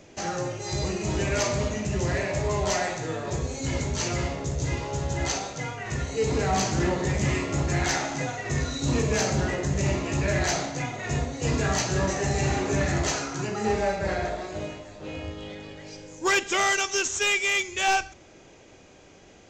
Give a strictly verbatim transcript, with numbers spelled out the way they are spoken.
When you get up, leave your hand for a white girl. Get down, girl, and get down. Get down, girl, and get down. Get down, girl, and get down. Let me hear that back. Return of the Singing Death.